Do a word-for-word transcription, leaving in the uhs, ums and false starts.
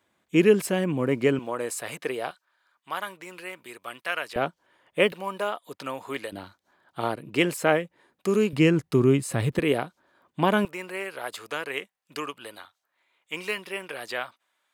ᱤᱨᱟᱹᱞᱥᱟᱭ ᱢᱚᱲᱮᱜᱮᱞ ᱢᱚᱲᱮ ᱥᱟᱹᱦᱤᱛ ᱨᱮᱭᱟᱜ ᱢᱟᱨᱟᱝ ᱫᱤᱱᱨᱮ ᱵᱤᱨᱵᱟᱱᱴᱟ ᱨᱟᱡᱟ ᱮᱰᱢᱚᱱᱰᱟᱜ ᱩᱛᱱᱟᱹᱣ ᱦᱩᱭ ᱞᱮᱱᱟ ᱟᱨ ᱜᱮᱞᱥᱟᱭ ᱛᱩᱨᱩᱭᱜᱮᱞ ᱛᱩᱨᱩᱭ ᱥᱟᱹᱦᱤᱛ ᱨᱮᱭᱟᱜ ᱢᱟᱨᱟᱝ ᱫᱤᱱᱨᱮ ᱨᱟᱡᱽᱦᱩᱫᱟᱹ ᱨᱮ ᱫᱩᱲᱩᱵ ᱞᱮᱱᱟ ᱾ ᱤᱝᱞᱮᱱᱰ ᱨᱮᱱ ᱨᱟᱡᱟ